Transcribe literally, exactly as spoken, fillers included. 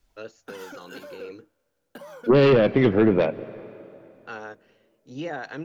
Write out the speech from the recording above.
That's the zombie game. Yeah, yeah, I think I've heard of that. Uh, yeah, I'm